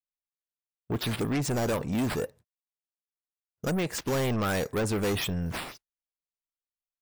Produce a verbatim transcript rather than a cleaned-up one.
which is the reason I don't use it. Let me explain my reservations